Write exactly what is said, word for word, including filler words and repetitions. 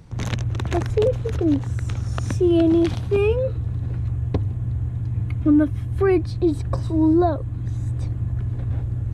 Let's see if you can see anything. And the fridge is closed.